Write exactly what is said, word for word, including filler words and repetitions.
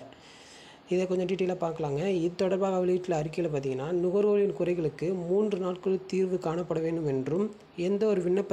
இதை கொஞ்சம் டீட்டெயிலாக பார்க்கலாங்க. இது தொடர்பாக வெளியிட்டுள்ள அறிக்கையில் பார்த்தீங்கன்னா, நுகர்வோரின் குறைகளுக்கு மூன்று நாட்களில் தீர்வு காணப்பட வேண்டும் என்றும் எந்த ஒரு விண்ணப்ப